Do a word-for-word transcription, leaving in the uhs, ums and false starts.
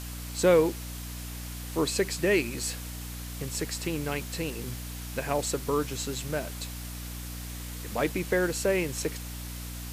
So, for six days in sixteen nineteen, the House of Burgesses met. It might be fair to say in